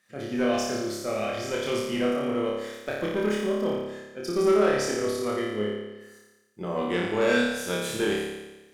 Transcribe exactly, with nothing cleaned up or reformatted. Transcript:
A že ti ta láska zůstala a že jsi začal sbírat a modovat. Tak pojďme trošku o tom. Co to znamená, že jsi vyrostl na Gameboyi? No, Gameboye začaly